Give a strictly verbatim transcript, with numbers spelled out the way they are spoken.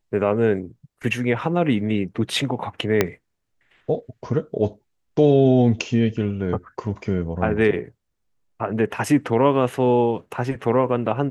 근데 나는 그 중에 하나를 이미 놓친 것 같긴 해. 어, 그래? 어떤 기회길래 그렇게 아, 말하는 거지? 근데, 아, 근데 다시 돌아가서, 다시 돌아간다